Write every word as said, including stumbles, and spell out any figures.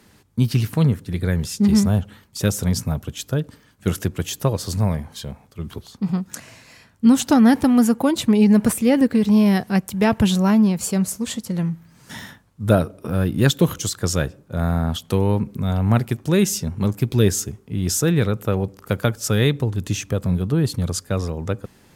Не в телефоне, в Телеграме сидеть, mm-hmm. знаешь, вся страница надо прочитать. Во-первых, ты прочитал, осознал и все, отрубился. Mm-hmm. Ну что, на этом мы закончим. И напоследок, вернее, от тебя пожелания всем слушателям. Да, я что хочу сказать, что маркетплейсы, маркетплейсы и селлер — это вот как акция Apple в две тысячи пятом году, я сегодня рассказывал, да,